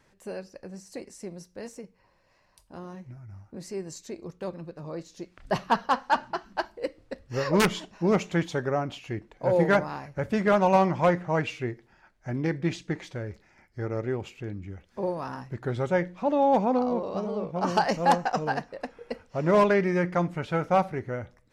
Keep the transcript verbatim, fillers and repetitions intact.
The, the street seems busy. Aye. No, no. We say the street, we're talking about the High Street. The Moore Street's a grand street. Oh, if you get, aye. If you go along High High Street and nobody speaks to you, you're a real stranger. Oh, aye. Because I say, hello, hello, oh, hello, hello, hello, hello, hello. I know a lady that come from South Africa.